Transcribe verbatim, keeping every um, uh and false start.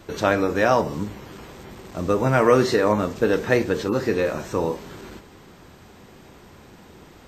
the title of the album, but when I wrote it on a bit of paper to look at it, I thought,